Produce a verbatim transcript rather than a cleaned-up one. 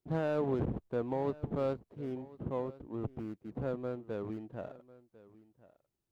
Pair with the most first team votes will be determine the winner.